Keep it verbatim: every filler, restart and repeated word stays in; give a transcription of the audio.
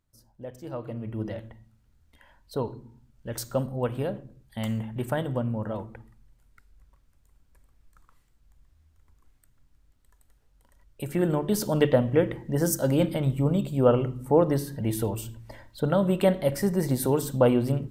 Let's see how can we do that. So let's come over here and define one more route. If you will notice on the template, this is again a unique U R L for this resource. So now we can access this resource by using